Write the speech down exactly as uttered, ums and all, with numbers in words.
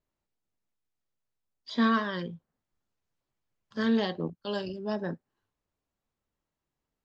ใช่ นั่นแหละ หนูก็เลยคิดว่าแบบ